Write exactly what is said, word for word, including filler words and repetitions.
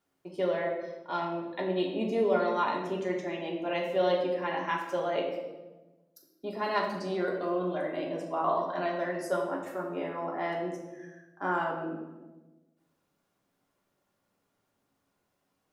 Particular, um, I mean, you you do learn a lot in teacher training, but I feel like you kinda have to, like you kinda have to do your own learning as well, and I learned so much from you, and, um